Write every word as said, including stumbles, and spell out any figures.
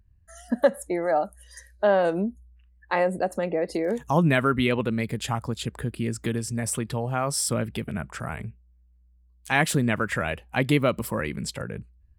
Let's be real. Um, I that's my go-to. I'll never be able to make a chocolate chip cookie as good as Nestle Toll House, so I've given up trying. I actually never tried. I gave up before I even started.